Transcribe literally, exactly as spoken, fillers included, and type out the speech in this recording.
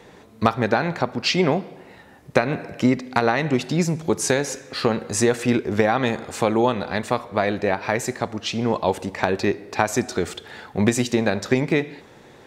Mach mir dann Cappuccino, dann geht allein durch diesen Prozess schon sehr viel Wärme verloren, einfach weil der heiße Cappuccino auf die kalte Tasse trifft. Und bis ich den dann trinke,